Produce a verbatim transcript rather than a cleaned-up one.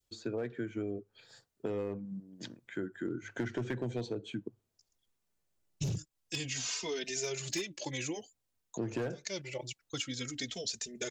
c'est vrai que je euh, que, que, que je te fais confiance là-dessus, quoi. Et du coup, euh, les a ajoutés le premier jour. Ok. Je leur dis pourquoi tu les ajoutes et tout, on s'était mis d'accord.